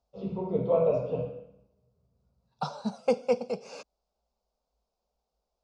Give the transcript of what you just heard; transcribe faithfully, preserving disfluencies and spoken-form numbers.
qu'il faut que toi t'aspires.